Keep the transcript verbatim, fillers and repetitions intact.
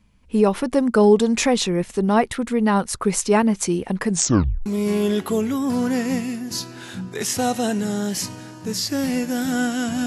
He offered them gold and treasure if the knight would renounce Christianity and consent. Mil colores de sábanas de seda.